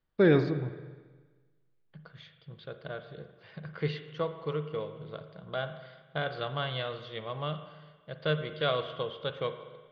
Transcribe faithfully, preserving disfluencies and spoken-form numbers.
Da yazı mı? Kış kimse tercih etmiyor. Kış çok kuru ki oldu zaten. Ben her zaman yazcıyım ama e, tabii ki Ağustos'ta çok